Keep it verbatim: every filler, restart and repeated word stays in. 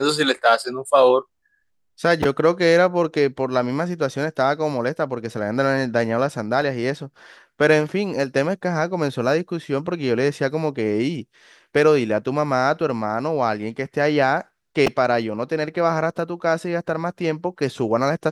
Eso sí le estaba haciendo un favor. O sea, yo creo que era porque por la misma situación estaba como molesta porque se le habían da- dañado las sandalias y eso. Pero en fin, el tema es que ajá, comenzó la discusión porque yo le decía como que, "Ey, pero dile a tu mamá, a tu hermano o a alguien que esté allá que para yo no tener que bajar hasta tu casa y gastar más tiempo, que suban a la estación